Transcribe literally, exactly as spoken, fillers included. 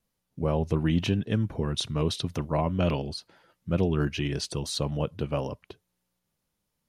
While the region imports most of the raw metals, metallurgy is still somewhat developed.